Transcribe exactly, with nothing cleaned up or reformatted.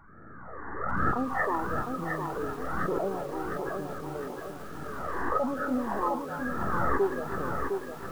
Outside, outside,